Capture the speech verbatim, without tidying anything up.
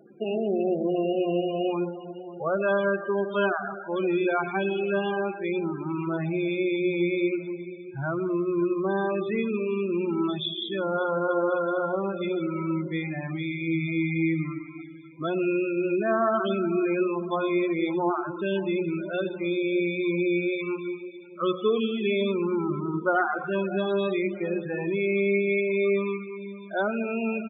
ولا تطع كل حلاف مهين هماز مشاء بنميم مناع للخير معتد أثيم عتل بعد ذلك زنيم أن